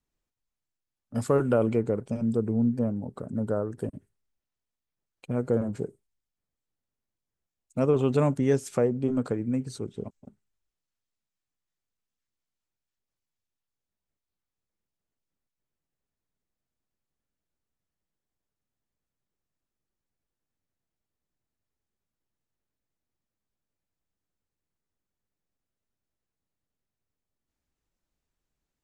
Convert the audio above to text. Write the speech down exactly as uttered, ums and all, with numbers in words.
Effort डाल के करते हैं हम, तो ढूंढते हैं मौका, निकालते हैं। क्या करें फिर। मैं तो सोच रहा हूँ पी एस फाइव भी मैं खरीदने की सोच रहा हूँ।